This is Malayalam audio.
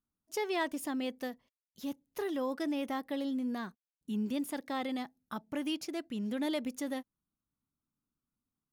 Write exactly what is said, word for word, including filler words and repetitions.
പകർച്ചവ്യാധി സമയത്ത് എത്ര ലോകനേതാക്കളിൽ നിന്നാ ഇന്ത്യൻ സർക്കാരിന് അപ്രതീക്ഷിത പിന്തുണ ലഭിച്ചത്!